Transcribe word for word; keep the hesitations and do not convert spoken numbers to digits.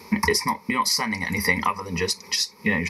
It's not, you're not sending anything other than just, just you know,